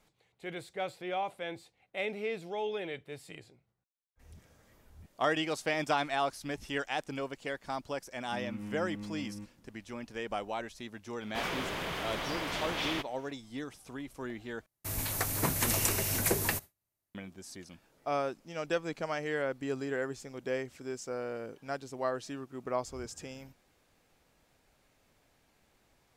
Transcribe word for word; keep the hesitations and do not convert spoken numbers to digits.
to discuss the offense and his role in it this season. All right, Eagles fans, I'm Alex Smith here at the NovaCare Complex, and I am very pleased to be joined today by wide receiver Jordan Matthews. Uh, Jordan, hard to believe already year three for you here this season. Uh, you know, definitely come out here, uh, be a leader every single day for this, uh, not just the wide receiver group, but also this team.